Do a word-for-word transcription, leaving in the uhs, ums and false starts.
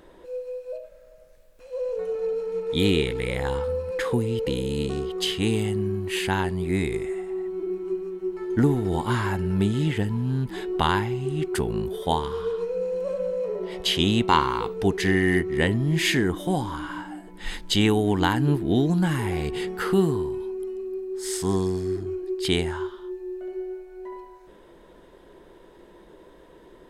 夜凉吹笛千山月，路岸迷人百种花。骑罢不知人事换，酒阑无奈客思家。